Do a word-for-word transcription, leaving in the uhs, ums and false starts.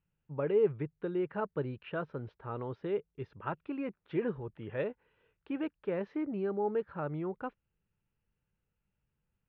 बड़े वित्त लेखा परीक्षा संस्थानों से इस बात के लिए चिढ़ होती है कि वे कैसे नियमों में खामियों का